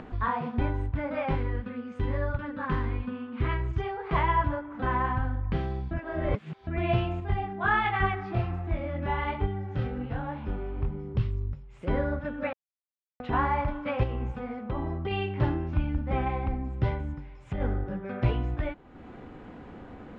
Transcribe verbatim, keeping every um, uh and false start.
I miss that every silver lining has to have a cloud. For this bracelet, why not chase it right into your head? Silver bracelet, try to face it, won't become two bends. This silver bracelet.